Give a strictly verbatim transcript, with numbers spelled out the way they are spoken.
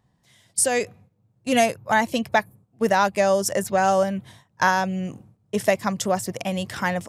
So, you know, when I think back with our girls as well, and um, if they come to us with any kind of